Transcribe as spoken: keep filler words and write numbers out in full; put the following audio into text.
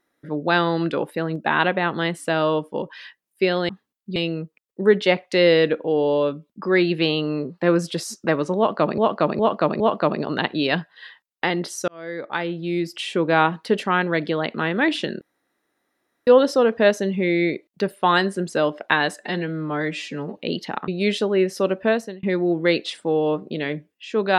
overwhelmed or feeling bad about myself or feeling being rejected or grieving. There was just, there was a lot going, lot going, lot going, lot going on that year. And so I used sugar to try and regulate my emotions. If you're the sort of person who defines themselves as an emotional eater, you're usually the sort of person who will reach for, you know, sugar